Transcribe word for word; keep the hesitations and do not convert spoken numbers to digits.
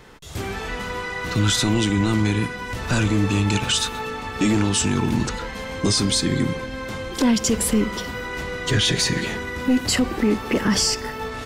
Tanıştığımız günden beri her gün bir engel açtık. Bir gün olsun yorulmadık. Nasıl bir sevgi bu? Gerçek sevgi. Gerçek sevgi. Ve çok büyük bir aşk.